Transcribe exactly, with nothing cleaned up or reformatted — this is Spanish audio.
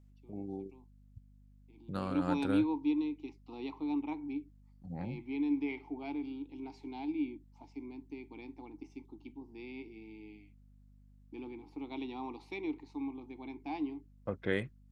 Uh, el no, grupo no, de amigos viene, que todavía juegan rugby, uh-huh. eh, vienen de jugar el, el nacional y fácilmente cuarenta, cuarenta y cinco equipos de, eh, de lo que nosotros acá le llamamos los seniors, que somos los de cuarenta años. Ok.